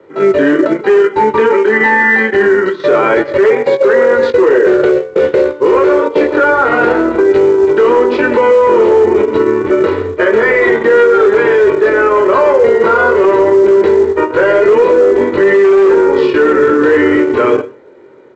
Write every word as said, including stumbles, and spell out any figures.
Side face grand square. Oh, don't you cry, don't you moan, and hang your head down all night long. That old feeling sure ain't nothing